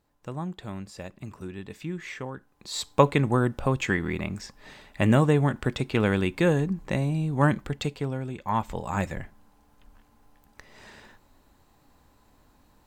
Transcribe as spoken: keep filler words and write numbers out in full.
The Lung Tone set included a few short, spoken-word poetry readings, and though they weren't particularly good, they weren't particularly awful either.